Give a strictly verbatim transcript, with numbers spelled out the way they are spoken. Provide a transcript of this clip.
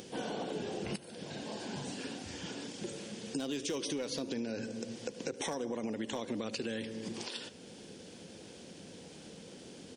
Now, these jokes do have something, uh, partly what I'm going to be talking about today.